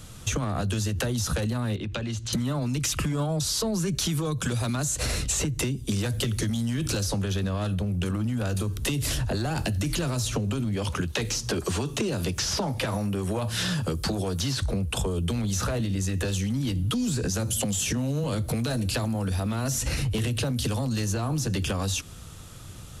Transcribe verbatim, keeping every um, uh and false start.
à deux États israéliens et palestiniens en excluant sans équivoque le Hamas. C'était il y a quelques minutes. L'Assemblée générale donc de l'ONU a adopté la déclaration de New York, le texte voté avec cent quarante-deux voix pour dix contre dont Israël et les États-Unis et douze abstentions condamne clairement le Hamas et réclame qu'il rende les armes. Cette déclaration